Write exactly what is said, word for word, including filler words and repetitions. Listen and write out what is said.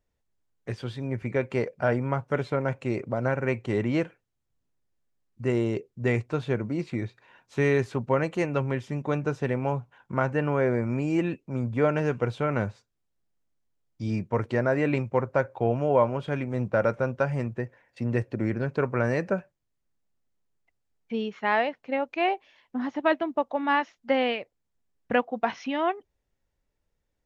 Eso significa que hay más personas que van a requerir de, de estos servicios. Se supone que en dos mil cincuenta seremos más de nueve mil millones de personas. ¿Y por qué a nadie le importa cómo vamos a alimentar a tanta gente sin destruir nuestro planeta? Sí, ¿sabes? Creo que nos hace falta un poco más de preocupación